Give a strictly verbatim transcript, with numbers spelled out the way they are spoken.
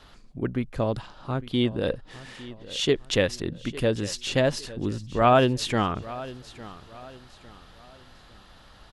would be called Haki the Ship-Chested because his chest was broad and strong.